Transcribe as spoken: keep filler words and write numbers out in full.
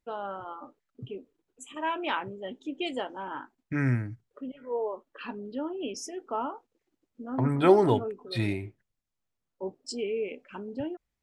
그러니까 이렇게 사람이 아니잖아. 기계잖아. 음, 그리고 감정이 있을까? 난 그런 감정은 생각이 들어요. 없지. 없지. 감정이